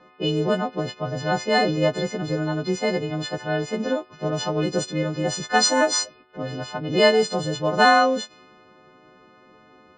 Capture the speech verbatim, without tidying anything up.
Y bueno, pues por desgracia, el día trece nos dieron la noticia que teníamos que cerrar el centro. Todos los abuelitos tuvieron que ir a sus casas, pues los familiares, todos desbordados.